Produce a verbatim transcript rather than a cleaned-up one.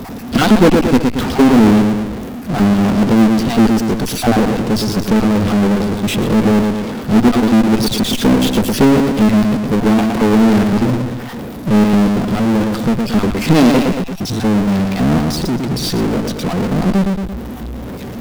Not really particularly uh, the intent that the fact that this is a fairly high resolution image, we don't need this to stretch to fit and the wrap around. And I'm going to click OK, zoom back out so you can see what's going on.